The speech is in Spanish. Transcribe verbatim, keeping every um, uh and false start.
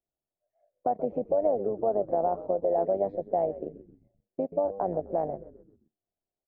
Participó en el grupo de trabajo de la Royal Society, People and the Planet.